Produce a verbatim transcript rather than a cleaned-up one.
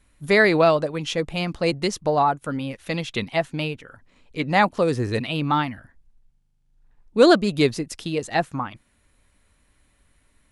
very well that when Chopin played this ballade for me it finished in F major. It now closes in A minor. Willeby gives its key as F minor.